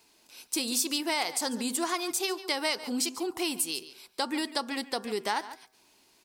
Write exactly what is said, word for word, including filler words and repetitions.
제이십이 회 전 미주 한인체육대회 공식 홈페이지 더블유 더블유 더블유 닷